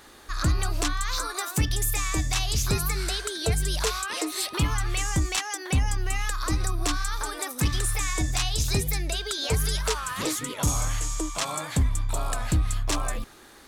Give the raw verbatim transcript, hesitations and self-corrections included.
On the wall, who the freaking savage? Listen, baby, yes we are. Mirror, mirror, mirror, mirror, mirror on the wall. Who the freaking savage? Listen, baby, yes we are. Yes we are, are, are, are.